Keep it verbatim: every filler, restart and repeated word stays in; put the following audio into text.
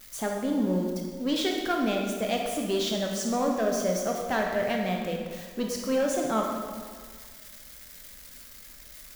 So being moved, we should commence the exhibition of small doses of tartar emetic with squills and off